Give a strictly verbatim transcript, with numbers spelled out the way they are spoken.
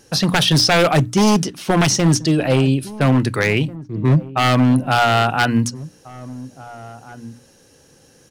Interesting question. So I did, for my sins, do a film degree, mm-hmm. um, uh, and